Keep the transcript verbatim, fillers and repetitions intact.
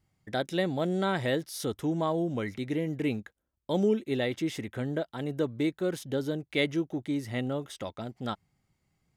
कार्टांतले मन्ना हेल्थ सथु मावू multigrain drink, Amul इलायची श्रीखंड आनी the bakers dozen cashew cookies हे नग स्टॉकांत नात.